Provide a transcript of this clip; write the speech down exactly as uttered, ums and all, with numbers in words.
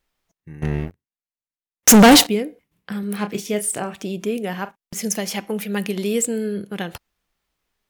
Mhm. Zum Beispiel ähm, habe ich jetzt auch die Idee gehabt, beziehungsweise ich habe irgendwie mal gelesen oder